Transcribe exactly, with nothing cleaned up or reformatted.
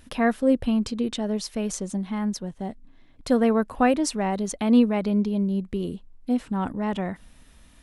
carefully painted each other's faces and hands with it, till they were quite as red as any red Indian need be, if not redder.